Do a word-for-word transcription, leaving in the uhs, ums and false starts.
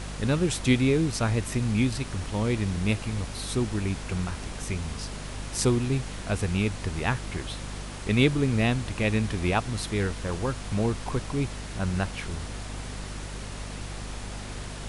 In other studios I had seen music employed in the making of soberly dramatic scenes, solely as an aid to the actors, enabling them to get into the atmosphere of their work more quickly and naturally.